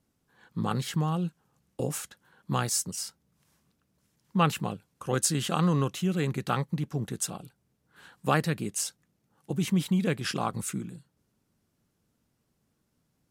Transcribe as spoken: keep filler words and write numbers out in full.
Manchmal, oft, meistens. Manchmal kreuze ich an und notiere in Gedanken die Punktezahl. Weiter geht's. Ob ich mich niedergeschlagen fühle.